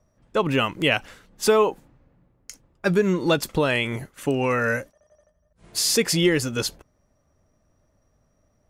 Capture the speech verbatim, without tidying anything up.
Double jump, yeah. So, I've been Let's Playing for six years at this point.